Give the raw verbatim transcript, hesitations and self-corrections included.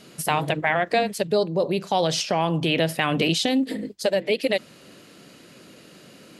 South America to build what we call a strong data foundation so that they can